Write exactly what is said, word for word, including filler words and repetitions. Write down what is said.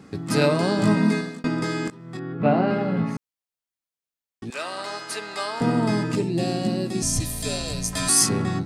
Le temps passe lentement, que la vie s'efface doucement.